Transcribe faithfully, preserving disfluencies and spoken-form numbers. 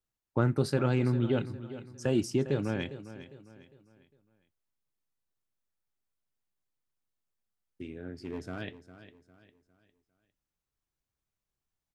¿Cuántos ceros hay en un millón? ¿Seis, siete o nueve? Sí, a ver si le sabe.